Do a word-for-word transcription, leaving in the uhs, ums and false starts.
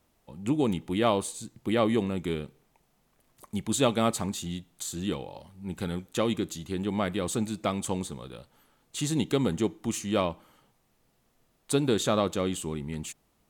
如果你不要是不要用那个，你不是要跟他长期持有哦，你可能交易个几天就卖掉，甚至当冲什么的，其实你根本就不需要真的下到交易所里面去。